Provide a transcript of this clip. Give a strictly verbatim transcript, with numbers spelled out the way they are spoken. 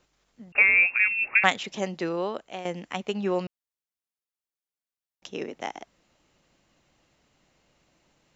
much you can do, and I think you will be okay with that.